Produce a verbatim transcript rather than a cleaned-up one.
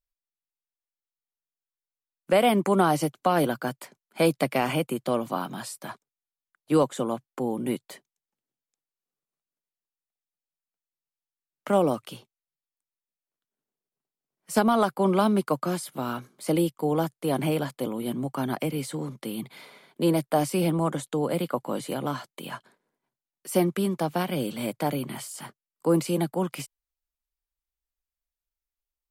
Verenpunaiset pailakat, heittäkää heti tolvaamasta. Juoksu loppuu nyt. Prologi. Samalla kun lammikko kasvaa, se liikkuu lattian heilahtelujen mukana eri suuntiin, niin että siihen muodostuu erikokoisia lahtia. Sen pinta väreilee tärinässä, kuin siinä kulkisi